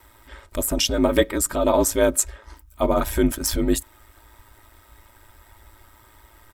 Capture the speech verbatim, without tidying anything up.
was dann schnell mal weg ist, gerade auswärts. Aber fünf ist für mich